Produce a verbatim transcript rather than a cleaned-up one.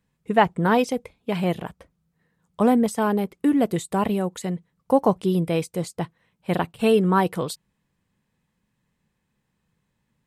Hyvät naiset ja herrat, olemme saaneet yllätystarjouksen koko kiinteistöstä herra Kane Michaels.